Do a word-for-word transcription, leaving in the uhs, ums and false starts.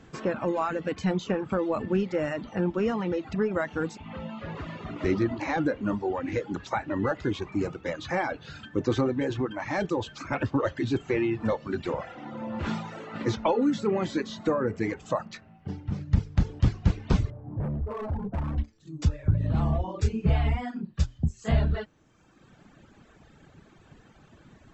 Get a lot of attention for what we did, and we only made three records. They didn't have that number one hit in the platinum records that the other bands had, but those other bands wouldn't have had those platinum records if they didn't open the door. It's always the ones that started that get fucked. To where it all began, seven